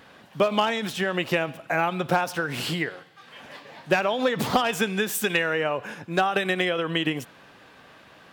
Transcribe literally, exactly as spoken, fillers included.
But my name is Jeremy Kemp, and I'm the pastor here. That only applies in this scenario, not in any other meetings.